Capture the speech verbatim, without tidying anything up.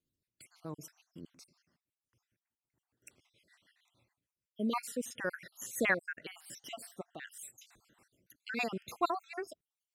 close feet. And my sister, Sarah, is just the best. I am twelve years